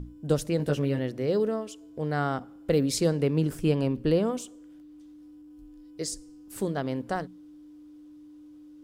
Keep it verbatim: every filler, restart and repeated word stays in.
doscientos millones de euros, una previsión de mil cien empleos. Es fundamental.